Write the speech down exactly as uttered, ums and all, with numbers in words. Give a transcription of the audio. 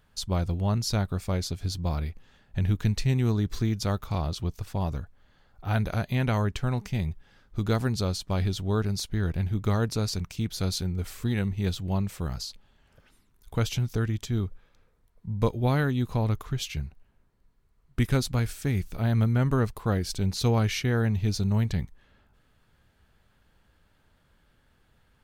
by the one sacrifice of his body, and who continually pleads our cause with the Father, and, uh, and our eternal King, who governs us by his word and spirit, and who guards us and keeps us in the freedom he has won for us. Question thirty-two. But why are you called a Christian? Because by faith I am a member of Christ, and so I share in his anointing.